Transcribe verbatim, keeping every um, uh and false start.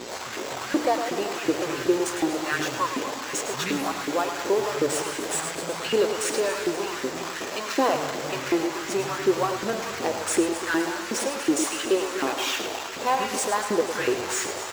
In fact, in zero to one hundred at the same time, the safety is a crash. Harry slammed the brakes.